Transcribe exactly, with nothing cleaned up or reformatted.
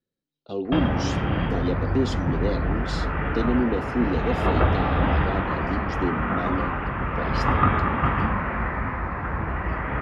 Alguns tallapapers moderns tenen una fulla d'afaitar amagada dins d'un mànec plàstic.